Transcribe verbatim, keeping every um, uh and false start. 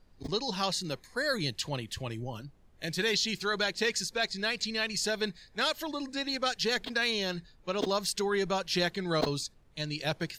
Little House on the Prairie in twenty twenty-one. And today's She Throwback takes us back to nineteen ninety-seven, not for a little ditty about Jack and Diane, but a love story about Jack and Rose and the epic